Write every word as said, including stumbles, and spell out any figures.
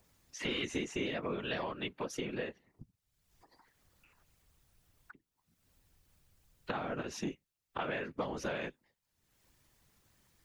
Sí, sí, sí, es un león imposible. La verdad, sí. A ver, vamos a ver.